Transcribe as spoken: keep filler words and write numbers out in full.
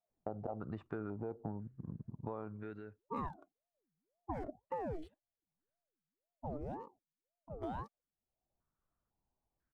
dann damit nicht bewirken wollen würde.